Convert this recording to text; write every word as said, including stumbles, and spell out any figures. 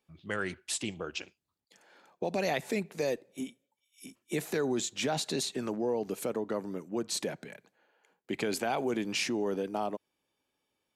Mary Steenburgen? Well, buddy, I think that if there was justice in the world, the federal government would step in, because that would ensure that not